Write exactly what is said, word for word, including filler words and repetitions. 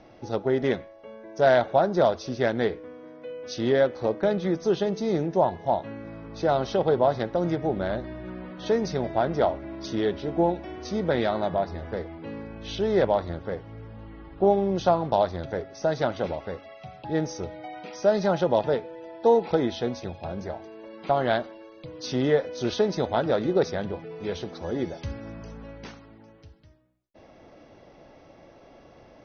政策规定，在缓缴期限内，企业可根据自身经营状况，向社会保险登记部门申请缓缴企业职工基本养老保险费、失业保险费、工伤保险费三项社保费。因此，三项社保费都可以申请缓缴。当然，企业只申请缓缴一个险种也是可以的。